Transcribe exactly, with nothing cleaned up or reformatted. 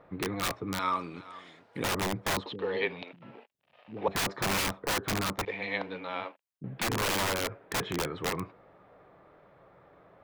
getting off the mound, and, you know, everything feels great, and like how it's coming off, or coming off the hand, and uh, getting a lot of pitch again as well.